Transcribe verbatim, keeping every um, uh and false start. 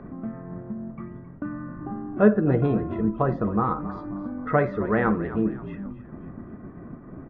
Open the hinge and place some marks. Trace around the hinge.